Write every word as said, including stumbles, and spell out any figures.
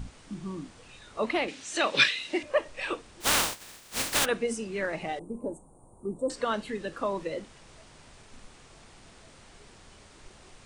Mm-hmm. Okay, so we've got a busy year ahead because we've just gone through the COVID.